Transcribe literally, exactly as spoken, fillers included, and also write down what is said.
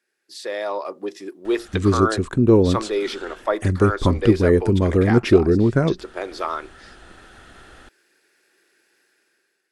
sale with with the visits current, of condolence, some days you're going to fight the and current, they pumped some days away at the mother and the children without. It just depends on